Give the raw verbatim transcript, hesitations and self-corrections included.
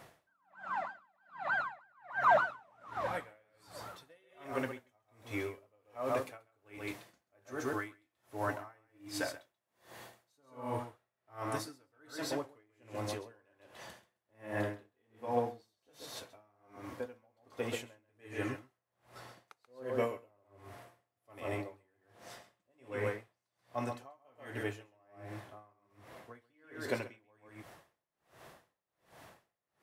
Hi guys, today I'm going to be talking to you about how to calculate a drip rate for an I V set. So um, this is a very simple equation once you learn it, and it involves just um, a bit of multiplication and division. Sorry about um, funny angle here. Anyway, on the top of your division line, um, right here is going to be where you